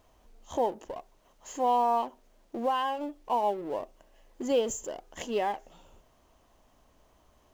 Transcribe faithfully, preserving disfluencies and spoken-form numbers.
hope for one of these here.